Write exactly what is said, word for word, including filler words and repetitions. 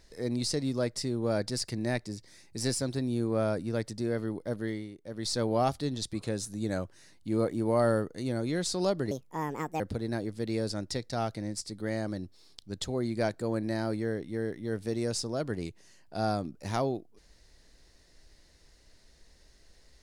And you said you like to uh, disconnect. Is is this something you uh, you like to do every every every so often? Just because you know you are you are you know you're a celebrity um, out there, putting out your videos on TikTok and Instagram, and the tour you got going now. You're you're you're a video celebrity. Um, how